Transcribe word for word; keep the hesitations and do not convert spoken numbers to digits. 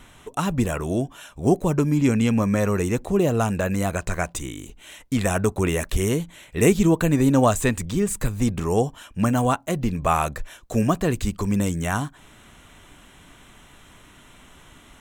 Abiraru gũkũ andũ milioni ĩmwe meroreire kũrĩa London ya gatagati. Ithandũkũ rĩake rĩaigirwo kanitha-inĩ wa Saint Giles Cathedral mwena wa Edinburgh kuma tarĩki ikũmi na inya